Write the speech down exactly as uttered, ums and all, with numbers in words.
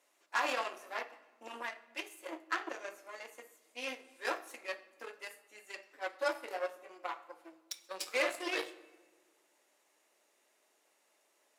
Eier und so weiter. Nur mal ein bisschen anderes, weil es ist viel würziger, tut es diese Kartoffel aus dem Backofen. Und wirklich